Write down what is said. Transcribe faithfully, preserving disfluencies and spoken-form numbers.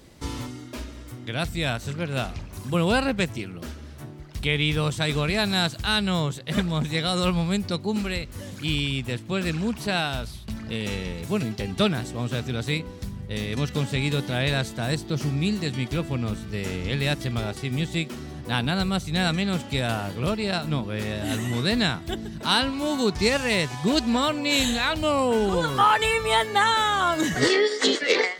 Gracias, es verdad. Bueno, voy a repetirlo. Queridos aigorianas, anos, hemos llegado al momento cumbre y después de muchas, eh, bueno, intentonas, vamos a decirlo así, eh, hemos conseguido traer hasta estos humildes micrófonos de L H Magazine Music a nada más y nada menos que a Gloria, no, eh, Almudena, Almu Gutiérrez. Good morning, Almu. Good morning, Vietnam.